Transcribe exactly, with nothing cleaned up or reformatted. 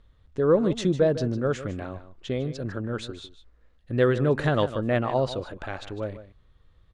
There were only two beds in the nursery now, Jane's and her nurse's, and there was no kennel, for Nana also had passed away.